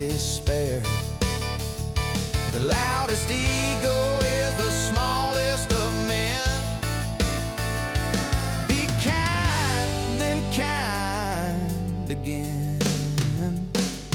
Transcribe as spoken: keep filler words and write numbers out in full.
despair. The loudest ego is the smallest of men. Be kind, then kind again.